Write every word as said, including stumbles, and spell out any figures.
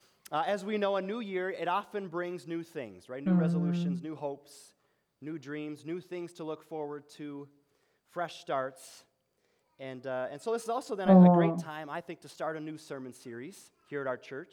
Uh, as we know, a new year, it often brings new things, right? New mm-hmm. resolutions, new hopes, new dreams, new things to look forward to, fresh starts. And uh, and so this is also then a, a great time, I think, to start a new sermon series here at our church.